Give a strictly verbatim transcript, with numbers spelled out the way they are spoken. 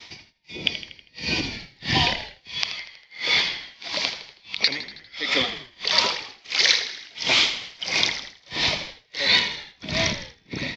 Come in. Take your line.